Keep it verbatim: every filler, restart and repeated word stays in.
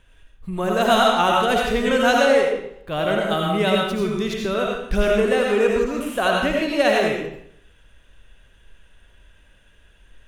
मला आकाश ठेंगणं झालंय, कारण आम्ही आमची उद्दिष्ट ठरलेल्या वेळेपूर्वी साध्य केली आहेत.